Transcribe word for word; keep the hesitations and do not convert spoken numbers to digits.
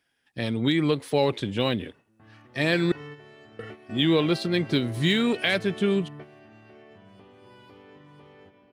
and we look forward to join you. And you are listening to View Attitudes